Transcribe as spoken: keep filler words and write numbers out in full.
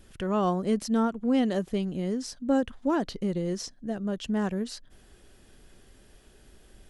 After all, it's not when a thing is, but what it is, that much matters.